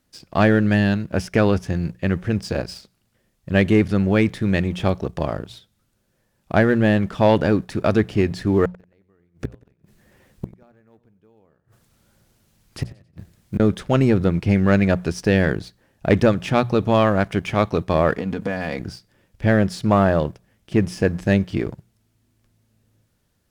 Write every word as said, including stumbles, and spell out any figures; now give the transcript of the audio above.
Iron Man, a skeleton, and a princess, and I gave them way too many chocolate bars. Iron Man called out to other kids who were at the neighboring building. We got an open door. Ten, no, twenty of them came running up the stairs. I dumped chocolate bar after chocolate bar into bags. Parents smiled. Kids said thank you.